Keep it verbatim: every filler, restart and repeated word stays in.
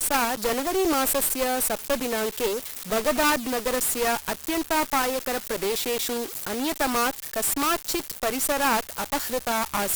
सा जनवरी मासस्य सप्तदिनाङ्के बगदाद् नगरस्य अत्यन्तापायकरप्रदेशेषु अन्यतमात् कस्माच्चित् परिसरात् अपहृता आसीत्।